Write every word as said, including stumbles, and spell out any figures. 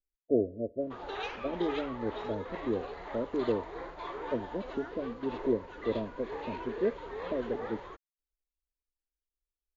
Hồ Ngọc Văn đã đưa ra một bài phát biểu có tiêu đề Cảnh giác chiến tranh điên cuồng của Đảng Cộng sản Trung Quốc sau bệnh dịch.